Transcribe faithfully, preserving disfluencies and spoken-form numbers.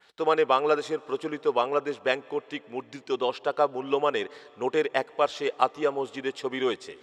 তো মানে বাংলাদেশের প্রচলিত বাংলাদেশ ব্যাংক কর্তৃক মুদ্রিত দশ টাকা মূল্যমানের নোটের এক পার্শ্বে আতিয়া মসজিদের ছবি রয়েছে।